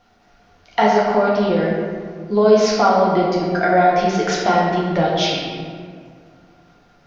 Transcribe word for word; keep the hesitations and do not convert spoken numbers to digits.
As a courtier, Lois followed the Duke around his expanding duchy.